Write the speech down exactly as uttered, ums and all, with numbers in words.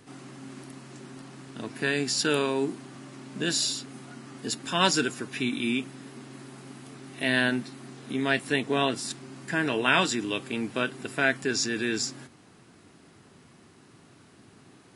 Okay, so this is positive for P E, and you might think, well, it's kind of lousy looking, but the fact is it is